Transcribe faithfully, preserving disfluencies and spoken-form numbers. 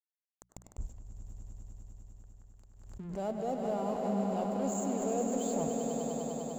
Да-да-да, у меня красивая душа.